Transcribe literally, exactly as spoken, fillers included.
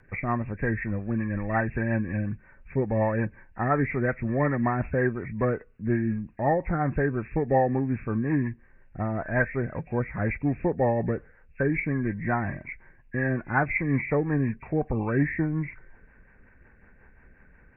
personification of winning in life and in football. And obviously that's one of my favorites, but the all-time favorite football movie for me, uh, actually, of course, high school football, but Facing the Giants. And I've seen so many corporations